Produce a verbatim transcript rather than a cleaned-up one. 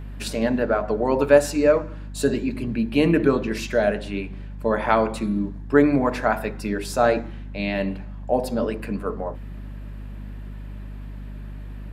understand about the world of S E O so that you can begin to build your strategy for how to bring more traffic to your site and ultimately convert more.